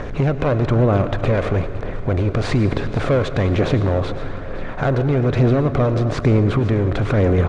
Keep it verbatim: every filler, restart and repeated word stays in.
He had planned it all out carefully when he perceived the first danger signals, and knew that his other plans and schemes were doomed to failure.